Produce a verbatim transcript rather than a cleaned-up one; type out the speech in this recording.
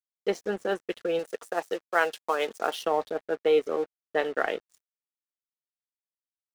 Distances between successive branch points are shorter for basal dendrites.